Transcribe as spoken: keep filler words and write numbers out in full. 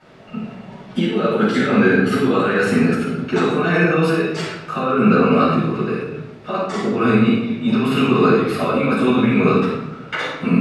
色がこれ違うのですごく分かりやすいんですけど、この辺でどうせ変わるんだろうなということで、パッとここら辺に移動することができる。さあ、今ちょうどビンゴだった。